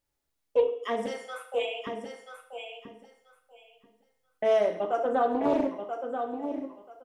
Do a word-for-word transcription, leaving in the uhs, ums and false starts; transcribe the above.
Às vezes você, às vezes você, às vezes você, é, batatas ao molho, batatas ao molho,